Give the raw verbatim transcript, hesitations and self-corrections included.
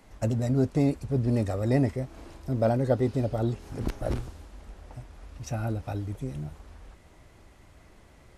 අද බැලුවොත් ඉපදුනේ ගවලෙනක බලන්නක අපේ තියෙන පල්ලි පල්ලි විශාල පල්ලි තියෙනවා.